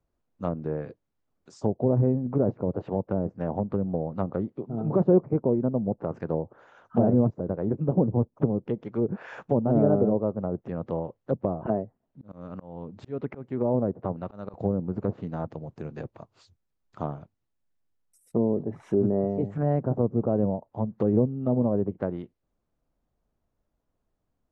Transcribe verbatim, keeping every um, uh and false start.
なんで、そこら辺ぐらいしか私持ってないですね。本当にもう、なんかい、昔はよく結構いろんなの持ってたんですけど、もうやはい。めました。だからいろんなもの持っても結局、もう何が何だか分からなくなるっていうのと、やっぱ、はい。あの、需要と供給が合わないと多分なかなかこれ難しいなと思ってるんで、やっぱ。はい。そうです難しいですね。ね、仮想通貨でも。本当いろんなものが出てきたり。